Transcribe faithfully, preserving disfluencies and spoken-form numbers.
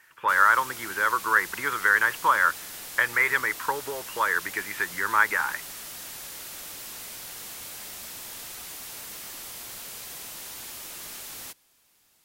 player. I don't think he was ever great, but he was a very nice player, and made him a Pro Bowl player because he said, "You're my guy."